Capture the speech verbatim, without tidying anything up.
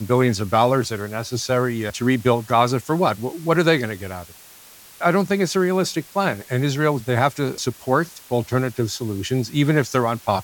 billions of dollars that are necessary uh, to rebuild Gaza for what? What are they going to get out of it? I don't think it's a realistic plan. And Israel, they have to support alternative solutions, even if they're unpopular.